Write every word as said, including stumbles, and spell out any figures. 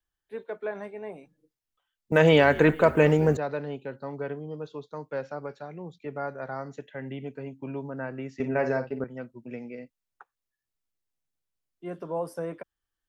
Trip का plan है कि नहीं? नहीं यार, ट्रिप का प्लानिंग मैं ज्यादा नहीं करता हूँ गर्मी में। मैं सोचता हूँ पैसा बचा लूं, उसके बाद आराम से ठंडी में कहीं कुल्लू मनाली शिमला जाके बढ़िया घूम लेंगे। ये तो बहुत सही